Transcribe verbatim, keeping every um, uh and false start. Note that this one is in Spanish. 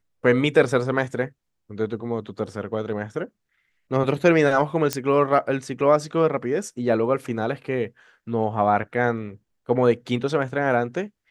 Fue en mi tercer semestre, entonces tú como tu tercer cuatrimestre. Nosotros terminamos como el ciclo, ra- el ciclo básico de rapidez y ya luego al final es que nos abarcan como de quinto semestre en adelante